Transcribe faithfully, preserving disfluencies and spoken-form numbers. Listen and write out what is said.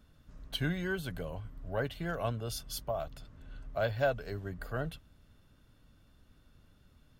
Two years ago, right here on this spot, I had a recurrent